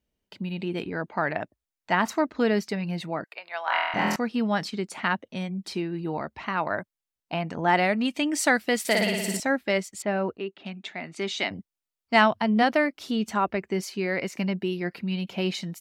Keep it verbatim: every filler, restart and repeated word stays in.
community that you're a part of. That's where Pluto's doing his work in your life. That's where he wants you to tap into your power and let anything surface that needs to surface so it can transition. Now, another key topic this year is going to be your communications